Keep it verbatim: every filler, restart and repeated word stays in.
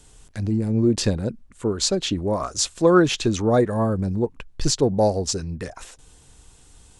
And the young lieutenant, for such he was, flourished his right arm and looked pistol balls in death.